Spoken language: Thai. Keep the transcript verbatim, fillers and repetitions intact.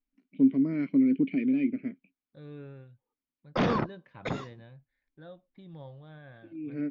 คนพม่าคนอะไรพูดไทยไม่ได้อีกต่างหากเออมันก็เป็นเรื่องขำไปเลยนะแล้วพี่มองว่ามัน